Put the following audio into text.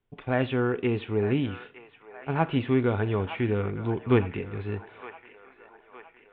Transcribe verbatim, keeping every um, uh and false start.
pleasure is relief。那他提出一个很有趣的论论点，就是